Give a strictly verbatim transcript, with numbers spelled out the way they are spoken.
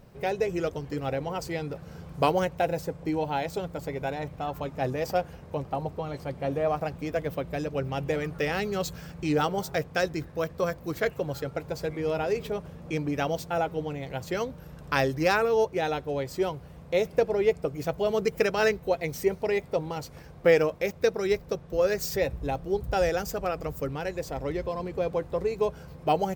alcaldes y lo continuaremos haciendo. Vamos a estar receptivos a eso. Nuestra secretaria de Estado fue alcaldesa, contamos con el exalcalde de Barranquita, que fue alcalde por más de veinte años, y vamos a estar dispuestos a escuchar, como siempre este servidor ha dicho. Invitamos a la comunicación, al diálogo y a la cohesión. Este proyecto, quizás podemos discrepar en, en cien proyectos más, pero este proyecto puede ser la punta de lanza para transformar el desarrollo económico de Puerto Rico. Vamos a